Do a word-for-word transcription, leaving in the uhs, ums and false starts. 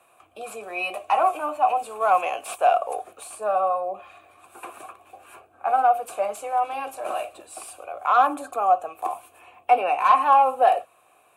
Easy read. I don't know if that one's romance, though. So, I don't know if it's fantasy romance or, like, just whatever. I'm just going to let them fall. Anyway, I have